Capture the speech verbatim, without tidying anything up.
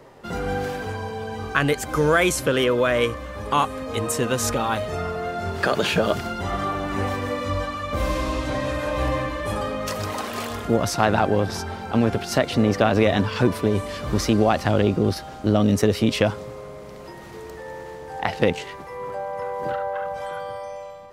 And it's gracefully away up into the sky. Got the shot. What a sight that was. And with the protection these guys are getting, hopefully we'll see white-tailed eagles long into the future. Epic.